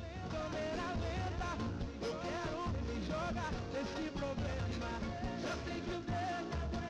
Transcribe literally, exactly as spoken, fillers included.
Bandeira lenta, eu quero me jogar nesse problema. Já sei que o Deus